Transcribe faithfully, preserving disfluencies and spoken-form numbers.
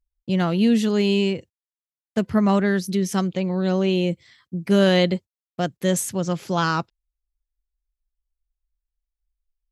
You know, usually the promoters do something really good, but this was a flop.